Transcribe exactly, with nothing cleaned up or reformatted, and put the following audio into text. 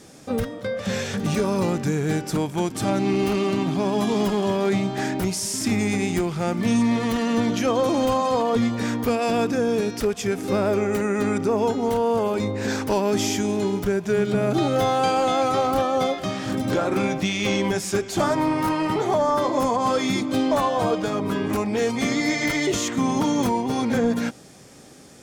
یاد تو و تنهایی نیستی و همین جایی، بعد تو چه فردایی آشوب دلم، دردی مثل تنهایی آدم رو نمیشکونه.